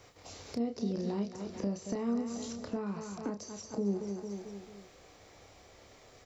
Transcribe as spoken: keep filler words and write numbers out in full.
Daddy likes the science class at school.